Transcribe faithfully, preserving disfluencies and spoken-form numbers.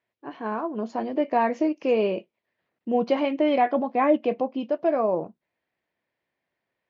Ajá, unos años de cárcel que mucha gente dirá como que, ay, qué poquito, pero